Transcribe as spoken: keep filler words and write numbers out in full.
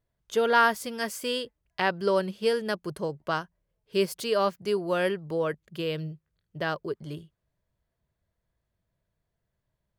ꯆꯣꯂꯥꯁꯤꯡ ꯑꯁꯤ ꯑꯦꯕꯂꯣꯟ ꯍꯤꯜꯅ ꯄꯨꯊꯣꯛꯄ history of the world ꯕꯣꯔꯗ ꯒꯦꯝꯗ ꯎꯠꯂꯤ꯫